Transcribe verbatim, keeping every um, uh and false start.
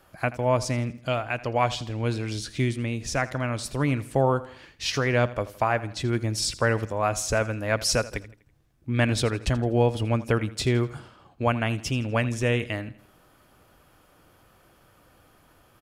at the Los An- uh, at the Washington Wizards, excuse me. Sacramento's three and four straight up, of five and two against the spread over the last seven. They upset the Minnesota Timberwolves one thirty-two, one nineteen Wednesday, and